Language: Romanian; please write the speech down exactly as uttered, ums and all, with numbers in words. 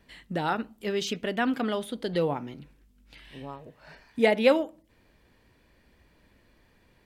Da, și predam cam la o sută de oameni. Wow! Iar eu